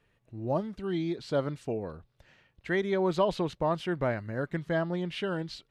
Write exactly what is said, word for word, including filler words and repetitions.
one three seven four. Tradio is also sponsored by American Family Insurance,